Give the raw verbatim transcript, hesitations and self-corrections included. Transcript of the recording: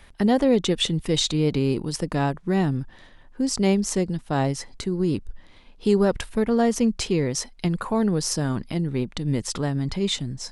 Another Egyptian fish deity was the god Rem, whose name signifies to weep. He wept fertilizing tears, and corn was sown and reaped amidst lamentations.